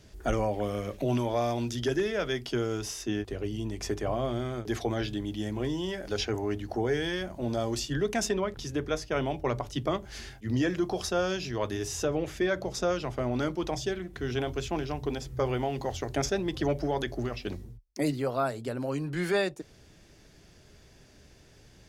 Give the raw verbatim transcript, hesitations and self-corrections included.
Alors, euh, on aura Andy Gadet avec euh, ses terrines, et cetera. Hein, des fromages d'Émilie Emery, de la chèvrerie du Courret. On a aussi le Quincénois qui se déplace carrément pour la partie pain. Du miel de coursage, il y aura des savons faits à coursage. Enfin, on a un potentiel que j'ai l'impression les gens ne connaissent pas vraiment encore sur Quinssaines, mais qui vont pouvoir découvrir chez nous. Et il y aura également une buvette.